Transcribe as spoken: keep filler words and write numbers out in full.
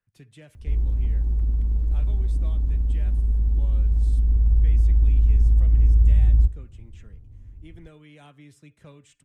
To Jeff Capel here. I've always thought that Jeff was basically his from his dad's coaching tree. Even though he obviously coached